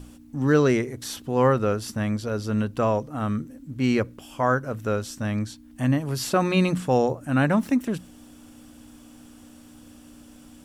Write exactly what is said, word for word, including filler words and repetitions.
really explore those things as an adult, um, be a part of those things. And it was so meaningful. And I don't think there's